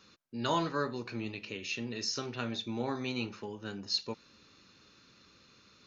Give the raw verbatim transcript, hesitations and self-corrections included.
Non-verbal communication is sometimes more meaningful than the spoken.